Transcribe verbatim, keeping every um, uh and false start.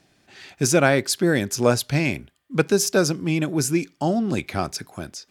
is that I experience less pain. But this doesn't mean it was the only consequence.